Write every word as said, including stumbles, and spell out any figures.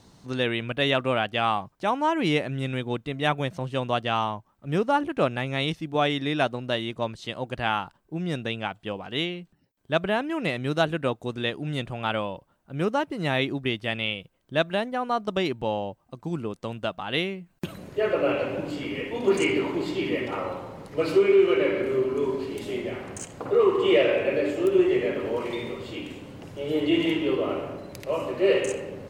သူလေရီမတက်ရောက်တော့တာကြောင့်ကျောင်းသားတွေရဲ့အမြင်တွေကိုတင်ပြခွင့်ဆုံးရှုံးသွားကြောင်းအမျိုးသားလွှတ်တော်နိုင်ငံရေးစီးပွားရေးလေးလာသုံးသပ်ရေးကော်မရှင်ဥက္ကဋ္ဌဦးမြင့်သိန်းကပြောပါတယ်လက်ပတန်းမြို့နယ်အမျိုးသားလွှတ်တော်ကိုယ်စားလှယ်ဦးမြင့်ထွန်းကတော့အမျိုးသားပညာရေးဥပဒေကြမ်းနဲ့လက်ပတန်းကျောင်းသားတပိတ်အပေါ်အခုလိုသုံးသပ်ပါတယ်ပြဿနာတစ်ခုရှိတယ်ဥပဒေတစ်ခုရှိတဲ့အခါမဆွေးနွေးရတဲ့ဘယ်လိုလို့ဖြေရှင်းကြသူတို့ကြည့်ရတယ်လည်းဆွေးနွေးနေတဲ့သဘောလေးတော့ရှိတယ်ရင်ရင်ချင်းချင်းပြောတာတော့တကယ်